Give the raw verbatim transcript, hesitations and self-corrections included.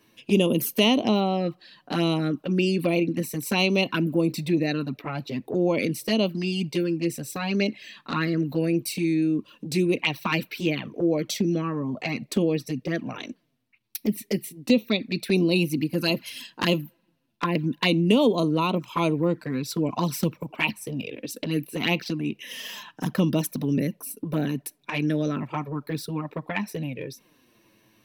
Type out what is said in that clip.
You know, instead of uh, me writing this assignment, I'm going to do that other project. Or instead of me doing this assignment, I am going to do it at five p.m. or tomorrow at towards the deadline. It's it's different between lazy because I've I've I've I know a lot of hard workers who are also procrastinators, and it's actually a combustible mix. But I know a lot of hard workers who are procrastinators.